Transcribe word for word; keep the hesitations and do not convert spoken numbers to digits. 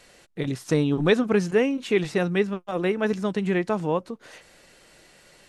Eles têm o mesmo presidente, eles têm a mesma lei, mas eles não têm direito a voto.